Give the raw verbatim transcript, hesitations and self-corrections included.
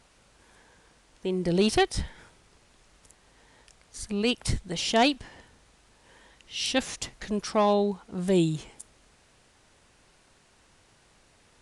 Then delete it. Select the shape, Shift Control V.